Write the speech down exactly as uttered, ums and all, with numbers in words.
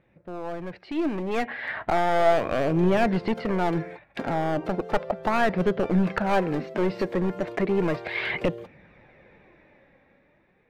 По эн эф ти мне, э, меня действительно э, подкупает вот эта уникальность, то есть это неповторимость. Это